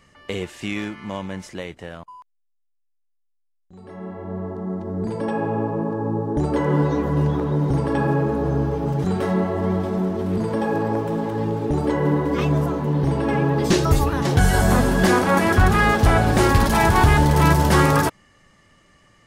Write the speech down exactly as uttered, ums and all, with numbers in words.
A few moments later.